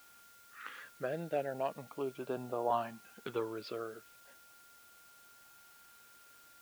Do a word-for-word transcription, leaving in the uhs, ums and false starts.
Men that are not included in the line, the reserve.